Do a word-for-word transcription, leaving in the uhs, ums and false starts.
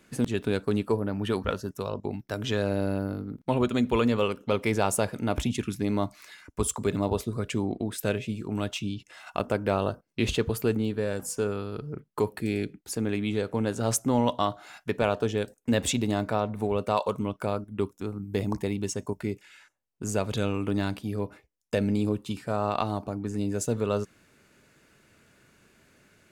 Myslím, že to jako nikoho nemůže urazit to album, takže mohlo by to mít podle mě vel, velký zásah napříč různýma podskupinama posluchačů, u starších, u mladších a tak dále. Ještě poslední věc, Koky se mi líbí, že jako nezhasnul a vypadá to, že nepřijde nějaká dvouletá odmlka, do, během který by se Koky zavřel do nějakého temného ticha a pak by z něj zase vylezl.